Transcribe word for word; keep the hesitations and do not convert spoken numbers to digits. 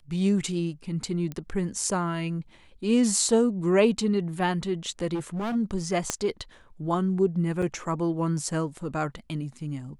Beauty, continued the prince, sighing, is so great an advantage that if one possessed it, one would never trouble oneself about anything else.